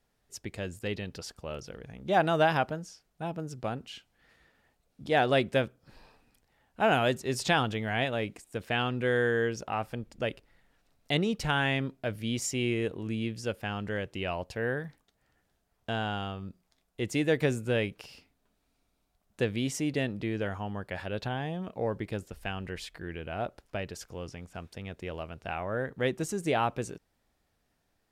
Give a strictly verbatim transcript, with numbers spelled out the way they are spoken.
it's because they didn't disclose everything. Yeah, no, that happens. That happens a bunch. Yeah, like the, I don't know, it's it's challenging, right? Like the founders often, like anytime a V C leaves a founder at the altar, um, it's either because like the V C didn't do their homework ahead of time, or because the founder screwed it up by disclosing something at the eleventh hour, right? This is the opposite.